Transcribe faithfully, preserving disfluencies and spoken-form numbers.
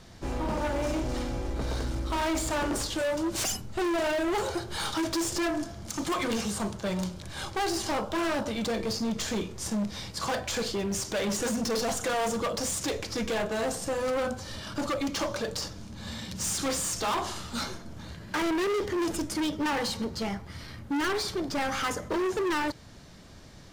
Hi. Hi, Sandstrom. Hello. I've just, um, I brought you a little something. Well, I just felt bad that you don't get any treats, and it's quite tricky in space, isn't it? Us girls have got to stick together, so um, I've got you chocolate. Swiss stuff. I am only permitted to eat nourishment gel. Nourishment gel has all the nourishment